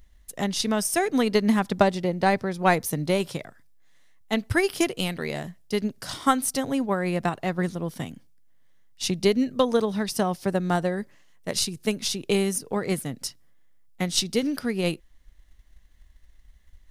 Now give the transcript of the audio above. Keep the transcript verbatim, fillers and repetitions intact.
And she most certainly didn't have to budget in diapers, wipes, and daycare. And pre-kid Andrea didn't constantly worry about every little thing. She didn't belittle herself for the mother that she thinks she is or isn't. And she didn't create